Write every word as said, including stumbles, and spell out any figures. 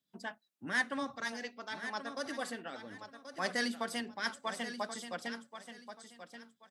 माटोमा प्राङ्गारिक पदार्थ मात्र कति पर्सेन्ट रहेको हुन्छ पैंतालीस पर्सेन्ट पाँच पर्सेन्ट पच्चीस पर्सेन्ट